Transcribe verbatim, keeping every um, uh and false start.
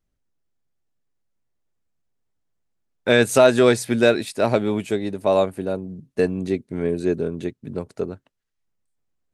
Evet, sadece o espriler işte abi bu çok iyiydi falan filan denilecek bir mevzuya dönecek bir noktada.